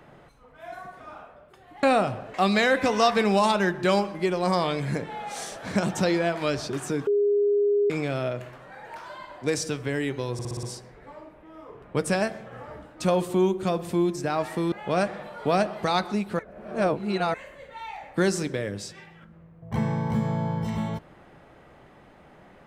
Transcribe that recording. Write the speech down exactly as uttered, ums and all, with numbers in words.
America! America, love, and water don't get along. I'll tell you that much. It's a uh, list of variables. What's that? Tofu, Cub Foods, Dow Food. What? What? Broccoli? No, you know. Grizzly bears.